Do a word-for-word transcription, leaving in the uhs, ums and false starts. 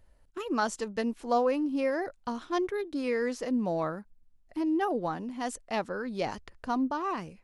I must have been flowing here a hundred years and more, and no one has ever yet come by."